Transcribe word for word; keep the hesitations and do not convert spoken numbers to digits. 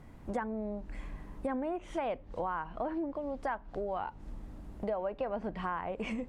ยังยังไม่เสร็จว่ะเอ้ยมึงก็รู้จักกูอะเดี๋ยวไว้เก็บมาสุดท้าย